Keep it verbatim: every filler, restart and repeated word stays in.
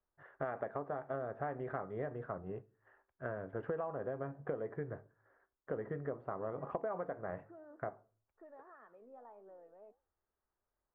อ่าแต่เขาจะเออใช่มีข่าวนี้มีข่าวนี้อ่าจะช่วยเล่าหน่อยได้ไหมเกิดอะไรขึ้นน่ะเกิดอะไรขึ้นกับสามร้อยเขาไปเอามาจากไหนคือครับคือเนื้อหาไม่มีอะไรเลยเว้ย